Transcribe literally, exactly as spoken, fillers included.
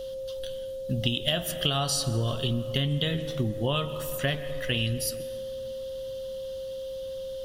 The F-class were intended to work freight trains.